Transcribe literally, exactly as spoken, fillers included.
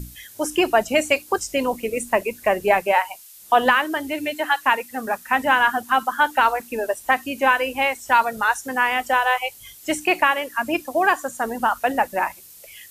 उसकी वजह से कुछ दिनों के लिए स्थगित कर दिया गया है और लाल मंदिर में जहां कार्यक्रम रखा जा रहा था वहां कावड़ की व्यवस्था की जा रही है। श्रावण मास मनाया जा रहा है जिसके कारण अभी थोड़ा सा समय वहां पर लग रहा है।